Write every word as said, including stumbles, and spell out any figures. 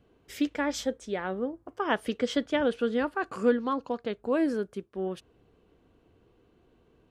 ficar chateado, opá, fica chateado, as pessoas dizem, opá, correu-lhe mal qualquer coisa, tipo...